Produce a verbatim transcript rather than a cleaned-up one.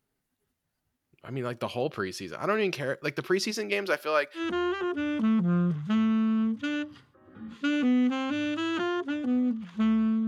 I mean, like the whole preseason. I don't even care. Like the preseason games, I feel like.